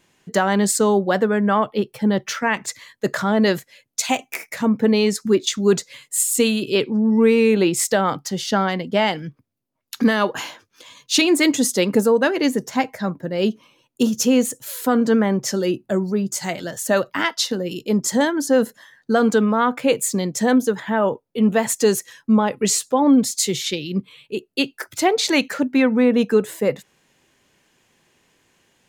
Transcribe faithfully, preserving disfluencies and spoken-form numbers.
dinosaur, whether or not it can attract the kind of tech companies which would see it really start to shine again. Now, Shein's interesting because although it is a tech company, it is fundamentally a retailer. So actually, in terms of London markets and in terms of how investors might respond to Shein, it, it potentially could be a really good fit.